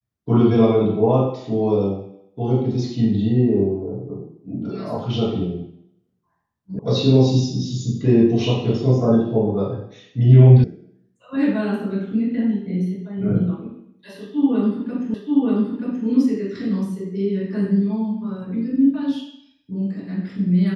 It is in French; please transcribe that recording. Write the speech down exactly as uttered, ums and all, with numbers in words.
Faut lever la main droite, faut, euh, faut répéter ce qu'il dit euh, après chaque ligne. Ah, sinon, si, si, si c'était pour chaque personne, ça allait prendre euh, minimum de... Ouais, voilà, ça va être une éternité, c'est pas Ouais. évident. Et surtout, en tout cas pour, surtout, en tout cas pour nous, c'était très long, c'était euh, quasiment euh, une demi-page. Donc, imprimé,